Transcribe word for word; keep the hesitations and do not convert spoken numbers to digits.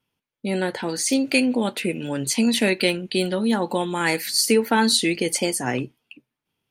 原來頭先經過屯門青翠徑見到有個賣燒番薯嘅車仔